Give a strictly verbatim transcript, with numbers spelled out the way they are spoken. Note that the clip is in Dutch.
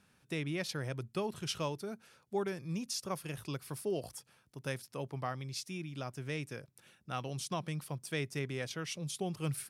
T B S'er hebben doodgeschoten, worden niet strafrechtelijk vervolgd. Dat heeft het Openbaar Ministerie laten weten. Na de ontsnapping van twee T B S'ers ontstond er een